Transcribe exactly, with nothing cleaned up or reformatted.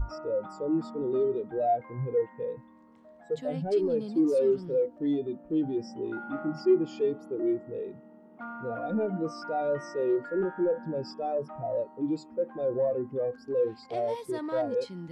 instead. So I'm just going to leave it at black and hit OK. So if I hide my two layers that I created previously, you can see the shapes that we've made. Now, I have this style saved, so I'm going to come up to my styles palette and just click my water drops layer style to apply it.